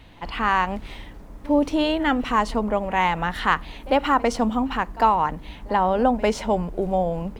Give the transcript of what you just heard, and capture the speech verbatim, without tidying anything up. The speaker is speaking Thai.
ทางผู้ที่นำพาชมโรงแรมอะค่ะได้พาไปชมห้องพักก่อนแล้วลงไปชมอุโมงค์